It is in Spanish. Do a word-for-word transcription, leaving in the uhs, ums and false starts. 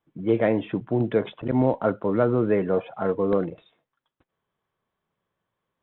Llega en su punto extremo al poblado de Los Algodones.